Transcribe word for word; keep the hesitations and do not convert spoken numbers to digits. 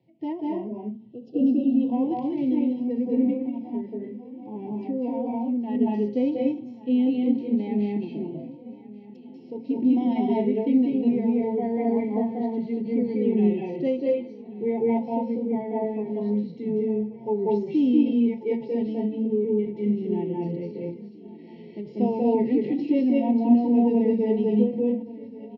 That one, it's going to be all the trainings that are going to be offered uh, throughout the United States and internationally. So keep in mind that everything that we are requiring our farmers to do here in the United States, we are also requiring our farmers to do overseas if there's any movement in the United States. And so if you're interested and want to know whether there's any good